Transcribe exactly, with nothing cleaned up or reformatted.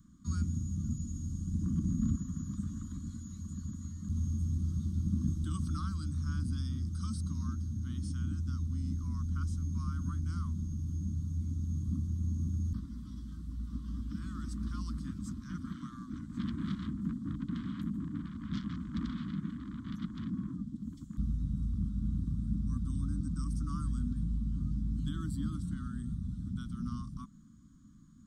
Dauphin Island has a Coast Guard base at it that we are passing by right now. There is pelicans everywhere. We're going into Dauphin Island. There is the other ferry that they're not up.